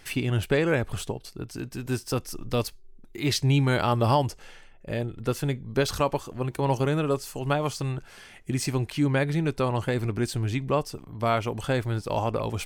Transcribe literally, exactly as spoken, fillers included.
of je in een speler hebt gestopt. Dat, dat, dat, dat is niet meer aan de hand. En dat vind ik best grappig, want ik kan me nog herinneren dat volgens mij was het een editie van Q Magazine, de toonaangevende Britse muziekblad, waar ze op een gegeven moment het al hadden over